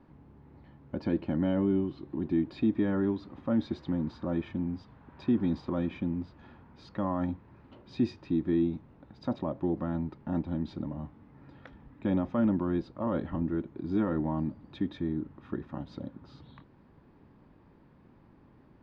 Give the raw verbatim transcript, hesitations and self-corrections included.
At A K M Aerials, we do T V aerials, phone system installations, T V installations, Sky, C C T V, satellite broadband and home cinema. Again, our phone number is oh eight hundred, oh one, two two three five six.